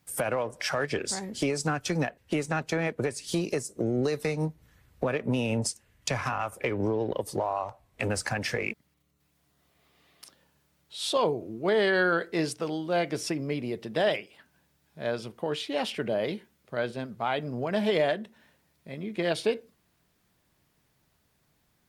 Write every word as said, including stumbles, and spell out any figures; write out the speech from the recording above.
federal charges. Right. He is not doing that. He is not doing it because he is living what it means to have a rule of law in this country. So where is the legacy media today? As of course yesterday, President Biden went ahead and, you guessed it,